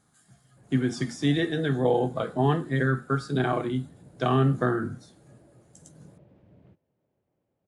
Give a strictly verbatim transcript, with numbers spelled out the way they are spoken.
He was succeeded in the role by on-air personality Don Burns.